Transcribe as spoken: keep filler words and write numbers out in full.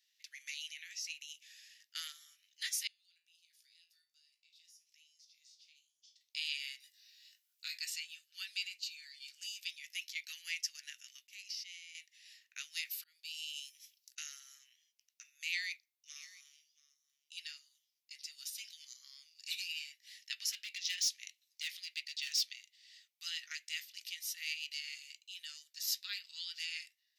to remain in our city. Um, not saying we want to be here forever, but it's just some things just changed. And like I said, you one minute you're you leave and you think you're going to another location. I went from being um, a married mom, you know, into a single mom, and that was a big adjustment. Definitely a big adjustment. But I definitely can say that, you know, despite all of that,